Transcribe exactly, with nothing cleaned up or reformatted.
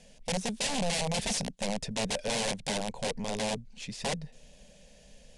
"It is a very magnificent thing to be the Earl of Downcourt, my lord," she said.